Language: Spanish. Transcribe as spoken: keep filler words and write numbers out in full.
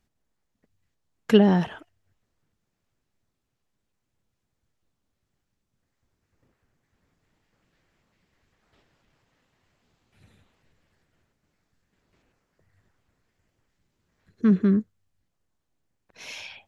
Claro. Ujú.